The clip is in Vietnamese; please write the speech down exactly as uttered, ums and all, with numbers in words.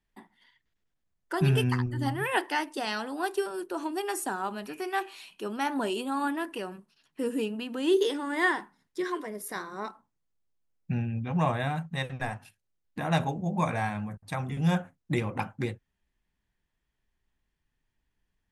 Có những cái cảnh tôi thấy nó Ừm, rất là cao trào luôn á, chứ tôi không thấy nó sợ, mà tôi thấy nó kiểu ma mị thôi, nó kiểu huyền huyền bí bí vậy thôi á, chứ không phải là sợ. ừm, đúng rồi á, nên là đó là cũng cũng gọi là một trong những á, điều đặc biệt